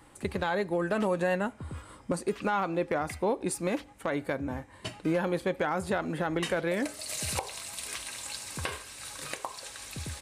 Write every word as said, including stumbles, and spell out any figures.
इसके किनारे गोल्डन हो जाए ना, बस इतना हमने प्याज को इसमें फ्राई करना है। तो ये हम इसमें प्याज शामिल कर रहे हैं।